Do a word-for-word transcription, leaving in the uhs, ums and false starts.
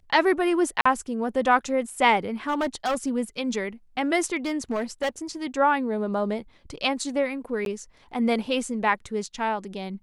Everybody was asking what the doctor had said and how much Elsie was injured, and Mister Dinsmore stepped into the drawing-room a moment to answer their inquiries, and then hastened back to his child again.